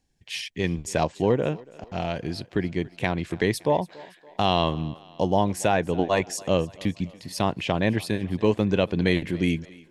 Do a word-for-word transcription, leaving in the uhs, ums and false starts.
in South Florida uh, is a pretty good county for baseball. Um, alongside the likes of Touki Toussaint and Sean Anderson, who both ended up in the major league